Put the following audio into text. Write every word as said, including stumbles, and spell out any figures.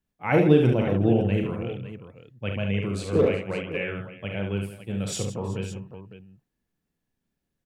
I live in like a rural neighborhood. neighborhood. Like my neighbors are like right there. Like I live in a suburban